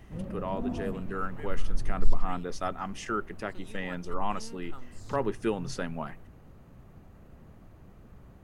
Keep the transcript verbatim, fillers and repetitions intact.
put all the Jalen Duren questions kind of behind us. I, I'm sure Kentucky fans are honestly probably feeling the same way.